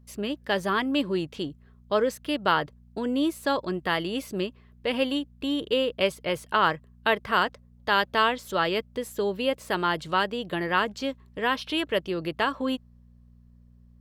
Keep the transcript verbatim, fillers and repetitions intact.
में कज़ान में हुई थी और उसके बाद उन्नीस सौ उनतालीस में पहली T A S S R अर्थात तातार स्वायत्त सोवियत समाजवादी गणराज्य राष्ट्रीय प्रतियोगिता हुई।